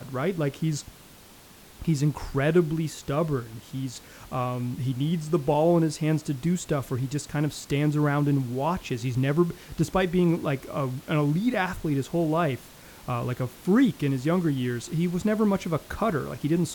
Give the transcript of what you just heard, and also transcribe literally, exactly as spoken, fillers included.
right? Like he's he's incredibly stubborn. He's um, he needs the ball in his hands to do stuff, or he just kind of stands around and watches. He's never, despite being like a, an elite athlete his whole life, uh, like a freak in his younger years, he was never much of a cutter. Like he didn't